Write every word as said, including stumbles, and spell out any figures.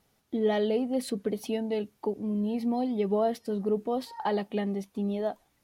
La ley de supresión del comunismo llevó a estos grupos a la clandestinidad.